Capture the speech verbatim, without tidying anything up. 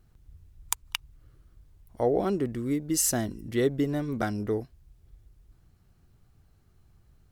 Ɔwɔ ndodoeɛ bi sɛn dua bi ne mban do.